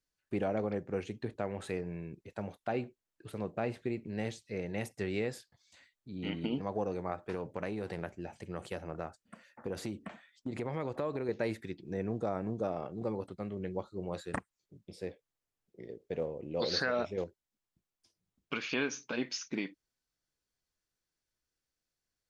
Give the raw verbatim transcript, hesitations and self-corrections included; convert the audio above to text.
pero ahora con el proyecto estamos en, estamos type, usando TypeScript, Nest, eh, Nest.js y no me Ujú. acuerdo qué más, pero por ahí yo tengo las, las tecnologías anotadas. Pero sí, y el que más me ha costado creo que TypeScript. Eh, nunca, nunca, nunca me costó tanto un lenguaje como ese. No sé, eh, pero O lo, lo sea, sobrellego. ¿prefieres TypeScript?